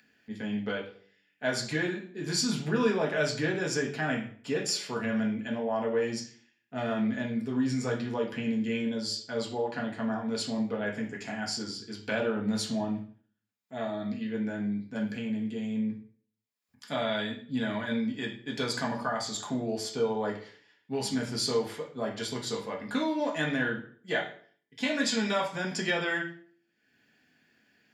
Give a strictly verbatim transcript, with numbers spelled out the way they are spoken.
anything, but as good, this is really like as good as it kind of gets for him in, in a lot of ways. Um, and the reasons I do like Pain and Gain as, as well kind of come out in this one, but I think the cast is, is better in this one, um, even than, than Pain and Gain. Uh, you know, and it, it does come across as cool still. Like Will Smith is so fu- like just looks so fucking cool, and they're yeah. I can't mention enough them together.